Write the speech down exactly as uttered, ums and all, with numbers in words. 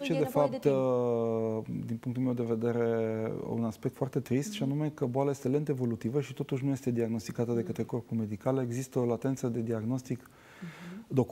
Ce de fapt, de din punctul meu de vedere, un aspect foarte trist, mm-hmm. și anume că boala este lent evolutivă și totuși nu este diagnosticată de către corpul medical. Există o latență de diagnostic mm-hmm.